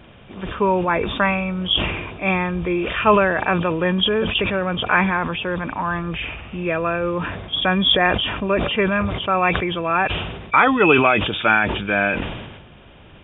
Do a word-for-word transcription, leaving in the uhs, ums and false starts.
the cool white frames and the color of the lenses. The particular ones I have are sort of an orange yellow sunset look to them, so I like these a lot. I really like the fact that